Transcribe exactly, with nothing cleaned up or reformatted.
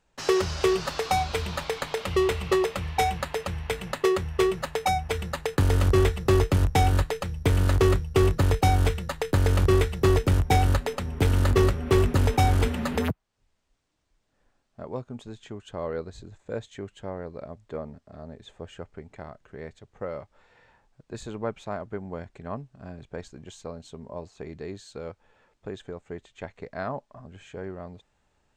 Uh, welcome to the tutorial. This is the first tutorial that I've done, and it's for Shopping Cart Creator Pro. This is a website I've been working on. Uh, it's basically just selling some old C Ds, so please feel free to check it out. I'll just show you around the